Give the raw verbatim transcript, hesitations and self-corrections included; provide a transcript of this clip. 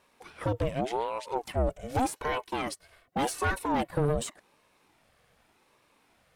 hope you enjoy and enjoy this podcast. Myself and my co-host